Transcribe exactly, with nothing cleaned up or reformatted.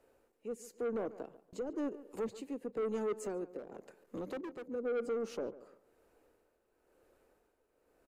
jest wspólnota. Dziady właściwie wypełniały cały teatr. No to był pewnego rodzaju szok.